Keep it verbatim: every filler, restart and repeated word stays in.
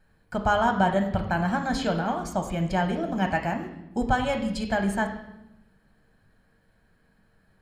Kepala Badan Pertanahan Nasional Sofyan Jalil mengatakan upaya digitalisasi